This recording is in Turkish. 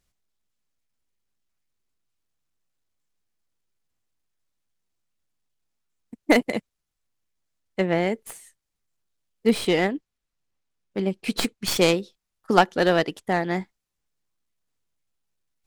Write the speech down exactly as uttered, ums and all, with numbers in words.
Evet. Düşün. Böyle küçük bir şey. Kulakları var iki tane.